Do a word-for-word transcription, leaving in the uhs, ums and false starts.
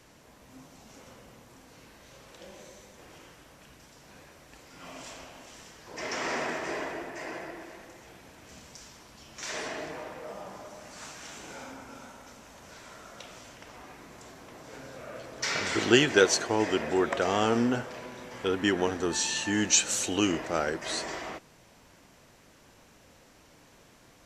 I believe that's called the bourdon. That'll be one of those huge flue pipes.